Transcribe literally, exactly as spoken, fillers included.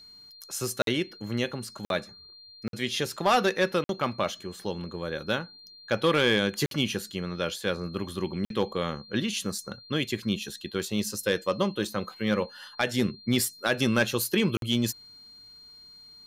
состоит в неком скваде. На Твиче сквады — это, ну, компашки, условно говоря, да? Которые технически именно даже связаны друг с другом, не только личностно, но и технически. То есть они состоят в одном, то есть там, к примеру, один, не, один начал стрим, другие не